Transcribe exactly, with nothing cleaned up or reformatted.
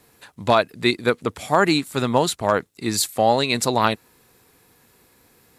But the, the, the party, for the most part, is falling into line.